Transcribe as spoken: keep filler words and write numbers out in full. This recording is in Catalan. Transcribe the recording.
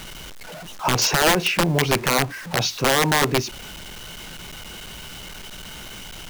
El seu arxiu musical es troba molt dispersat.